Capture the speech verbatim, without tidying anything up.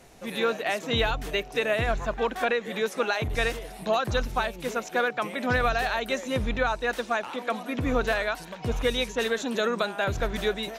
Videos ऐसे ही आप देखते रहे और सपोर्ट करें, वीडियोस को लाइक करें। बहुत जल्द फाइव के सब्सक्राइबर कंप्लीट होने वाला है। आई गेस ये वीडियो आते आते फाइव के कंप्लीट भी हो जाएगा, तो उसके लिए एक सेलिब्रेशन जरूर बनता है, उसका वीडियो भी